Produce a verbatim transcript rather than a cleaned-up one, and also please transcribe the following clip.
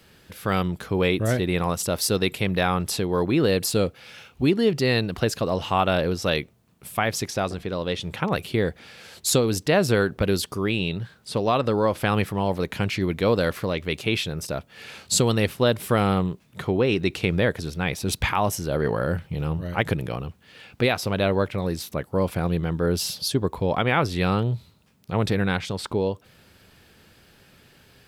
from Kuwait right. City and all that stuff. So they came down to where we lived. So we lived in a place called Al Hada. It was like five, six thousand feet elevation, kind of like here. So it was desert, but it was green. So a lot of the royal family from all over the country would go there for like vacation and stuff. So when they fled from Kuwait, they came there because it was nice. There's palaces everywhere, you know. Right. I couldn't go in them. But yeah, so my dad worked on all these like royal family members. Super cool. I mean, I was young. I went to international school.